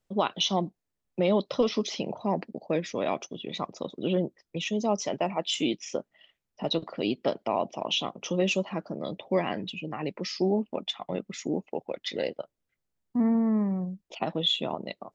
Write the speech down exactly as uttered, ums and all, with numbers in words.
晚上没有特殊情况不会说要出去上厕所，就是你你睡觉前带他去一次，他就可以等到早上，除非说他可能突然就是哪里不舒服，肠胃不舒服或者之类的，嗯，才会需要那样。